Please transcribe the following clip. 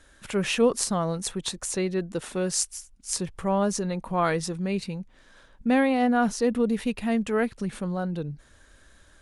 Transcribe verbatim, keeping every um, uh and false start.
After a short silence which succeeded the first surprise and inquiries of meeting, Marianne asked Edward if he came directly from London.